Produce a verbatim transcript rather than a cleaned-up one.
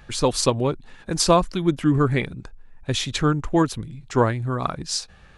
herself somewhat and softly withdrew her hand as she turned towards me, drying her eyes.